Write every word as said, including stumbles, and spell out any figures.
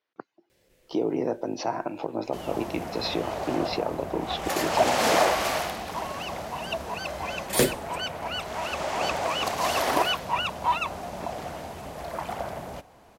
Qui hauria de pensar en formes d'alfabetització inicial d'adults que utilitzem TikTok?